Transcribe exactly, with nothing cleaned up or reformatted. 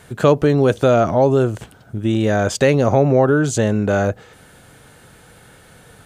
coping with uh, all of the uh, staying at home orders and uh,